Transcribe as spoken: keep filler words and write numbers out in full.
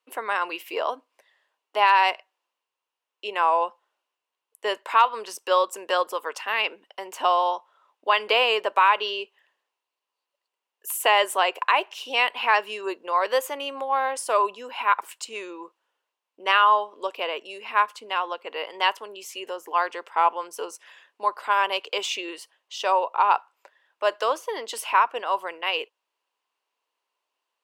from my mom, we feel that, you know, the problem just builds and builds over time until one day the body says, like, I can't have you ignore this anymore, so you have to now look at it. You have to now look at it. And that's when you see those larger problems, those more chronic issues show up. But those didn't just happen overnight.